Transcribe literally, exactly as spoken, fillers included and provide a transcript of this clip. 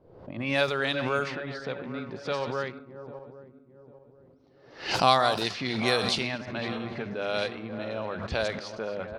Any other anniversaries that we need to celebrate? All right, if you get a chance, maybe you could uh, email or text uh,